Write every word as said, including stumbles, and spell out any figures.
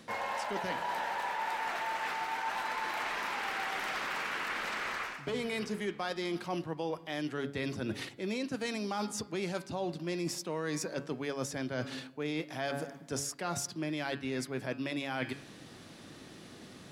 It's a good thing. Being interviewed by the incomparable Andrew Denton. In the intervening months, we have told many stories at the Wheeler Centre. We have discussed many ideas. We've had many arguments.